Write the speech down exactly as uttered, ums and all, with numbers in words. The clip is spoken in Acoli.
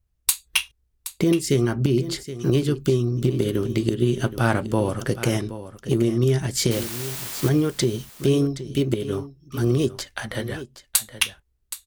Tin ceng abic ng'ico piny pi bedo digri apar aboro keken i wi mia acel ma nyuti piny pi bedo ma ngic adada.